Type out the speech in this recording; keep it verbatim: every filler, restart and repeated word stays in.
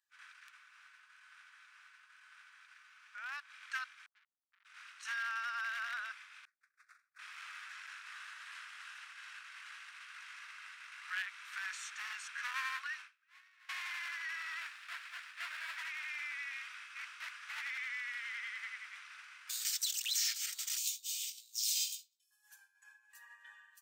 Breakfast is calling.